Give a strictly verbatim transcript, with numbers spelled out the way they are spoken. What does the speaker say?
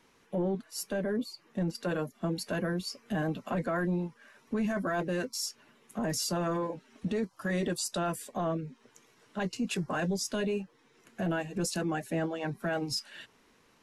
old steaders instead of homesteaders, and I garden. We have rabbits. I sew, do creative stuff. Um, I teach a Bible study, and I just have my family and friends